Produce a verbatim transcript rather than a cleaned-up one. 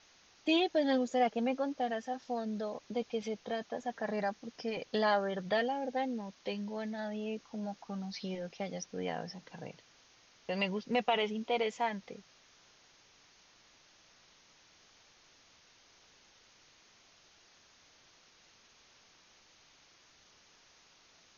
Sí, pues me gustaría que me contaras a fondo de qué se trata esa carrera, porque la verdad, la verdad, no tengo a nadie como conocido que haya estudiado esa carrera. Pues me gus- me parece interesante.